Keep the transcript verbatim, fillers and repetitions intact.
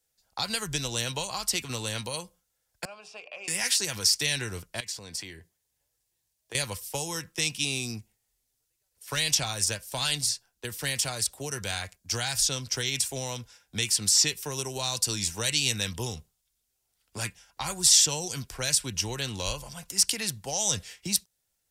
I've never been to Lambeau. I'll take them to Lambeau. And I'm going to say, hey, they actually have a standard of excellence here. They have a forward-thinking franchise that finds their franchise quarterback, drafts him, trades for him, makes him sit for a little while till he's ready, and then boom. Like, I was so impressed with Jordan Love. I'm like, this kid is balling. He's